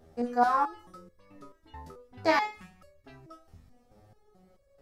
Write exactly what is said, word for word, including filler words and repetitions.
become ten.